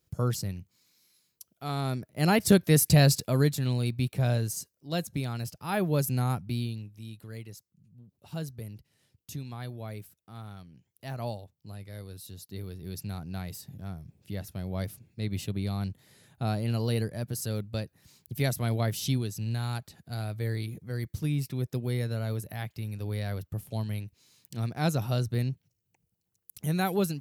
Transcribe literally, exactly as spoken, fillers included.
person. Um, and I took this test originally because, let's be honest, I was not being the greatest husband to my wife um, at all. Like, I was just, it was it was not nice. Um, if you ask my wife, maybe she'll be on uh, in a later episode, but if you ask my wife, she was not uh, very, very pleased with the way that I was acting, the way I was performing um, as a husband. And that wasn't